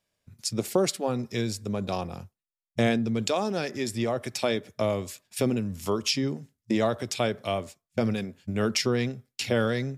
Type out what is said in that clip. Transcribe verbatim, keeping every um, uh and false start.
So the first one is the Madonna. And the Madonna is the archetype of feminine virtue, the archetype of feminine nurturing, caring,